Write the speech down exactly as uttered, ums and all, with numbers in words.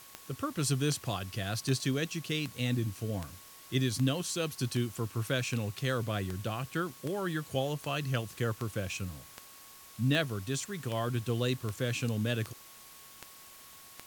The purpose of this podcast is to educate and inform. It is no substitute for professional care by your doctor or your qualified healthcare professional. Never disregard or delay professional medical